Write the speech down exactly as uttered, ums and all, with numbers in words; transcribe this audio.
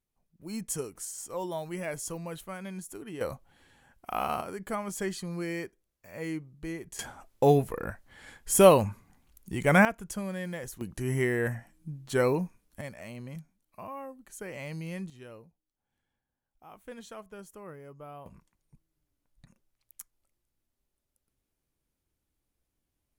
we took so long. We had so much fun in the studio. Uh, the conversation went a bit over. So you're going to have to tune in next week to hear Joe and Amy, or we could say Amy and Joe, uh, finish off their story about